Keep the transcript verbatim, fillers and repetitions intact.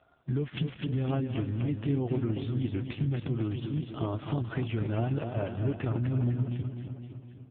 L'Office fédéral de météorologie et de climatologie a un centre régional à Locarno-Monti.